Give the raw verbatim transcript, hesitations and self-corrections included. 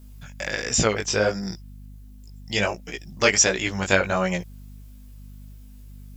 Uh, so it's um, you know, like I said, even without knowing